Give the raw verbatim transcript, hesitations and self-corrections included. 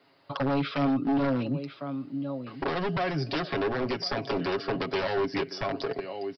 away from knowing. Away from knowing. Well, everybody's different. Everyone gets something different, but they always get something. They always